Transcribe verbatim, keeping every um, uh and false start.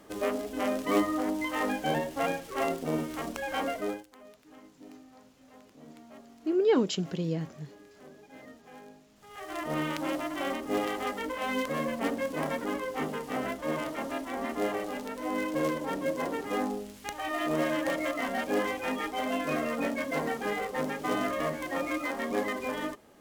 И мне очень приятно.